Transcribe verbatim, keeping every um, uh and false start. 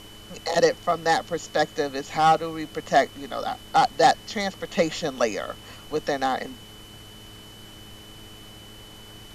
at it from that perspective is how do we protect, you know, that, uh, that transportation layer within our